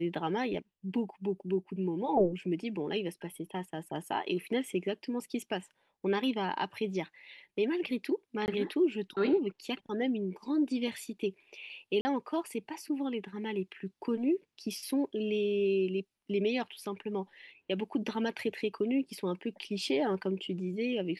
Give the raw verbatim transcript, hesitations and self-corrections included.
des dramas, il y a beaucoup, beaucoup, beaucoup de moments où je me dis: «Bon là, il va se passer ça, ça, ça, ça» et au final, c'est exactement ce qui se passe. On arrive à à prédire. Mais malgré tout malgré Mmh. tout, je Oui. trouve qu'il y a quand même une grande diversité et là encore, c'est pas souvent les dramas les plus connus qui sont les les les meilleurs, tout simplement. Il y a beaucoup de dramas très, très connus qui sont un peu clichés, hein, comme tu disais, avec